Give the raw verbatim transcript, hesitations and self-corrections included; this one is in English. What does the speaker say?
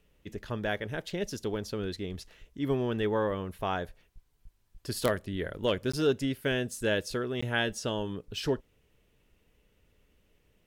to come back and have chances to win some of those games, even when they were oh and five to start the year. Look, this is a defense that certainly had some short